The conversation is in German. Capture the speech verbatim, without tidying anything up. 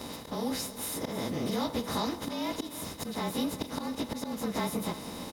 Posts äh, ja, bekannt werden. Zum Teil sind es bekannte Personen, zum Teil sind es auch